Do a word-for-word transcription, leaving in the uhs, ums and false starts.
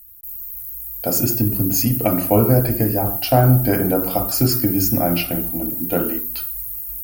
Das ist im Prinzip ein vollwertiger Jagdschein, der in der Praxis gewissen Einschränkungen unterliegt.